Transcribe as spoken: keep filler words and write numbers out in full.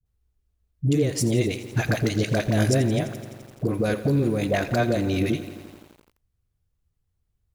Julius Nyerere akategeka Tanzania kuruga rukumi rwenda nkaaga n'ibiri